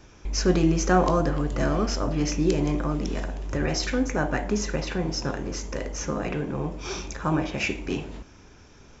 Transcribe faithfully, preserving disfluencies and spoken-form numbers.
So they list out all the hotels, obviously, and then all the uh, the restaurants lah. But this restaurant is not listed, so I don't know how much I should pay.